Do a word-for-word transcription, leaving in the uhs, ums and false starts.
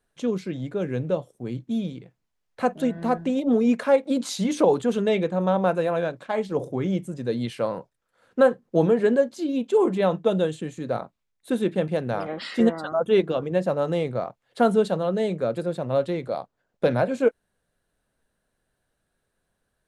就是一个人的回忆。他最他第一幕一开一起手就是那个他妈妈在养老院开始回忆自己的一生。那我们人的记忆就是这样断断续续的，碎碎片片的，今天想到这个，明天想到那个，上次又想到了那个，这次又想到了这个，本来就是